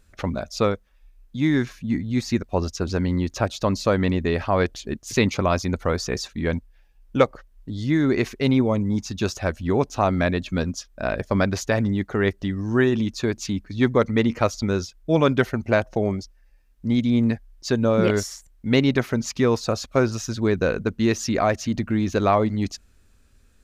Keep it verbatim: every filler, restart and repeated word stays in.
from that. So you've, you, you see the positives. I mean, you touched on so many there, how it, it's centralizing the process for you. And look, you, if anyone, need to just have your time management, uh, if I'm understanding you correctly, really to a T, because you've got many customers all on different platforms needing to know yes. many different skills. So I suppose this is where the, the B S c I T degree is allowing you to